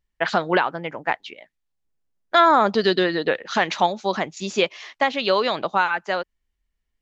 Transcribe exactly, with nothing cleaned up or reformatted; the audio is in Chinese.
很无聊的那种感觉。嗯，对对对对对，很重复，很机械。但是游泳的话，在